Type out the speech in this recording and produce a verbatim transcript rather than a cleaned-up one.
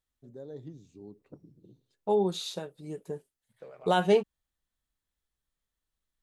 dela é risoto. Poxa vida. Então ela Lá vem